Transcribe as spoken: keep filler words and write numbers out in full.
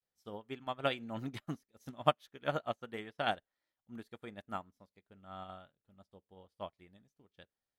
så vill man väl ha in någon ganska snart. Skulle jag, alltså det är ju så här, om du ska få in ett namn som ska kunna, kunna stå på startlinjen i stort sett.